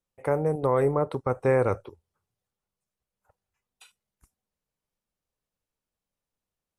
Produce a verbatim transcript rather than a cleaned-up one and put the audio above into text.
έκανε νόημα του πατέρα του